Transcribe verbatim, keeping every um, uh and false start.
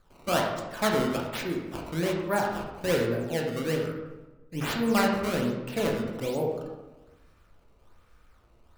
but cutting the tree to make raft ferry them over the river, and soon my friend cared to go over.